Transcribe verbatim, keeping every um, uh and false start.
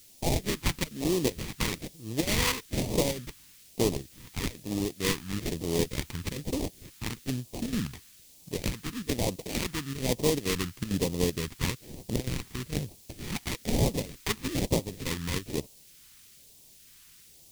all the different meanings. Well said footage. The use of the word consensual and indeed. Yeah, I didn't think I'd, I didn't think I'd heard of it indeed on the radio today. And I actually have. However, it's not a very nice